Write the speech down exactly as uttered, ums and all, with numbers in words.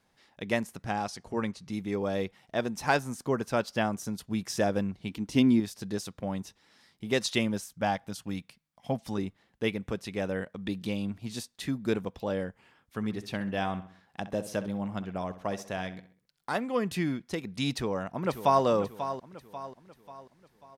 against the pass, according to D V O A. Evans hasn't scored a touchdown since week seven. He continues to disappoint. He gets Jameis back this week. Hopefully they can put together a big game. He's just too good of a player for me to turn down at that seven thousand one hundred dollars price tag. I'm going to take a detour. I'm going to follow. I'm going to follow. I'm going to follow.